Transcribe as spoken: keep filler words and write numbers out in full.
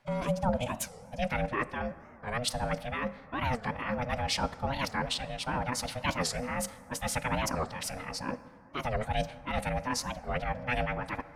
Egy tagdíjat. Egyébként láttam, nem is tudom, hogy kivel, arra jöttem rá, hogy nagyon sok komoly értelmiség és valahogy az, hogy független színház, azt összekeveri az amatőr színházzal. Tehát, hogy amikor így előkerült az, hogy, hogy nagyon meg voltak